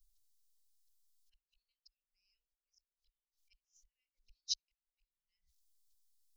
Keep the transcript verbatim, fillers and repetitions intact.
A fine torneo risultò essere vice campione.